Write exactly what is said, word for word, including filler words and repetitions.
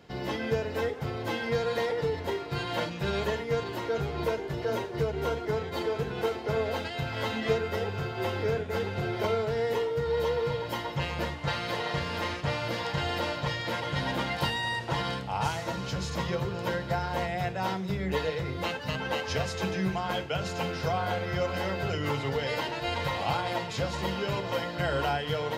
Yodeler guy, and I'm here today just to do my best and try to yodel your blues away. I am just a yodeling nerd, I yodel